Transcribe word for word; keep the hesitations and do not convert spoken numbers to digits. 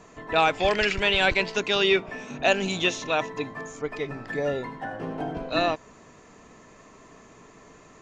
Yeah, I have four minutes remaining, I can still kill you. And he just left the freaking game. Uh.